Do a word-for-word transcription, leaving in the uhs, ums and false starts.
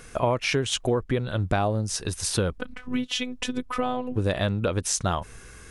Archer, scorpion, and balance is the serpent, reaching to the crown with the end of its snout.